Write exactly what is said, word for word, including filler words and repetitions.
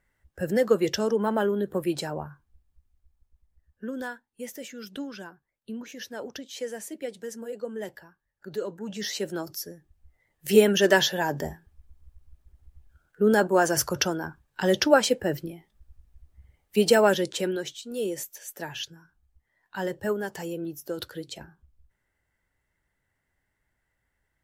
Pewnego wieczoru mama Luny powiedziała: Luna, jesteś już duża i musisz nauczyć się zasypiać bez mojego mleka, gdy obudzisz się w nocy. Wiem, że dasz radę. Luna była zaskoczona, ale czuła się pewnie. Wiedziała, że ciemność nie jest straszna, ale pełna tajemnic do odkrycia.